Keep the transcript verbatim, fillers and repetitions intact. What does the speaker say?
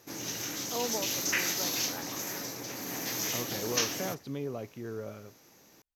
Almost a full length dress. Okay, well, it sounds to me like you're, uh